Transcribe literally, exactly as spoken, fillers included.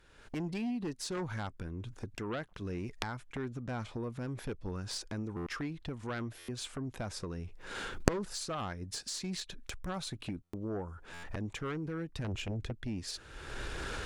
Indeed, it so happened that directly after the battle of Amphipolis and the retreat of Ramphias from Thessaly, both sides ceased to prosecute the war and turned their attention to peace.